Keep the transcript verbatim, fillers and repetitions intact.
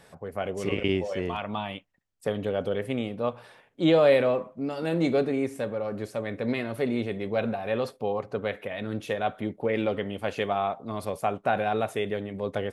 puoi fare quello che Sì, vuoi, ma sì. ormai sei un giocatore finito. Io ero, no- non dico triste, però giustamente meno felice di guardare lo sport perché non c'era più quello che mi faceva, non lo so, saltare dalla sedia ogni volta che